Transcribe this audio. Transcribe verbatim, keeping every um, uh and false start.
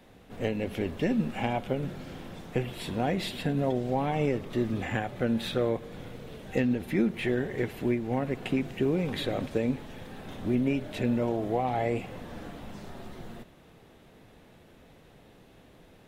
And if it didn't happen, it's nice to know why it didn't happen, so in the future, if we want to keep doing something, we need to know why